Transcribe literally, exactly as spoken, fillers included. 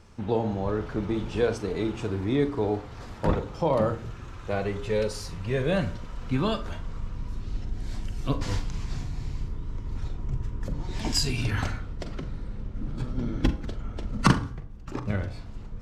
blow motor could be just the age of the vehicle or the part that it just give in, give up. Uh-oh. Let's see here. There it is.